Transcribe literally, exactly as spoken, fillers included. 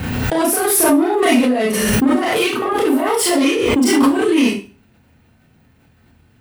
ओ सब समूह में गेलथि मुदा एकमात्र वह छली जे घुरली।